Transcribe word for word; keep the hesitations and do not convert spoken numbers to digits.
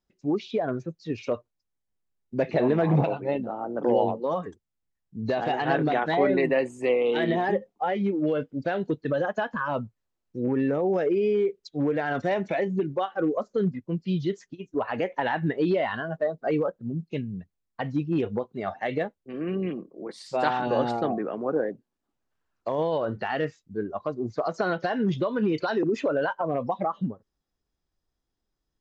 في وشي انا ما شفتش الشط، يا بكلمك نهار ابيض بامانه على الرعب. والله. ده انا فانا ما هرجع كل فاهم. ده ازاي؟ انا هر... ايوه وفاهم، كنت بدات اتعب، واللي هو ايه، واللي انا فاهم في عز البحر، واصلا بيكون في جيت سكيز وحاجات العاب مائيه، يعني انا فاهم في اي وقت ممكن حد يجي يخبطني او حاجه. امم والسحب اصلا فا بيبقى مرعب. اه انت عارف بالاخص، اصلا انا فاهم مش ضامن يطلع لي قروش ولا لا، ما انا في بحر احمر.